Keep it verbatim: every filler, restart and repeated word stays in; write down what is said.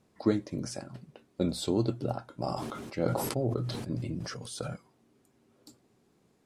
grating sound and saw the black mark jerk forward an inch or so.